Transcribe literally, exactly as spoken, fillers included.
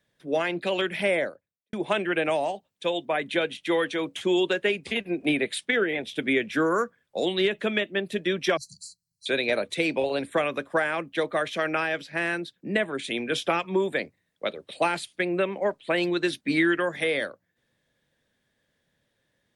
wine-colored hair, two hundred in all, told by Judge George O'Toole that they didn't need experience to be a juror, only a commitment to do justice. Sitting at a table in front of the crowd, Dzhokhar Tsarnaev's hands never seemed to stop moving, whether clasping them or playing with his beard or hair.